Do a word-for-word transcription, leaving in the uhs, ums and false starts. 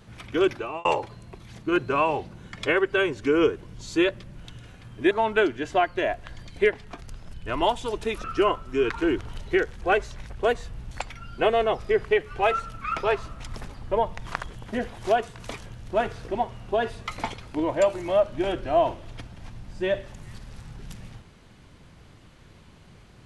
Good dog. Good dog. Everything's good. Sit. And they're gonna do just like that. Here. Now I'm also gonna teach you jump good too. Here, place, place. No, no, no. Here, here, place, place. Come on. Here, place, place. Come on, place. We're gonna help him up. Good dog. Sit.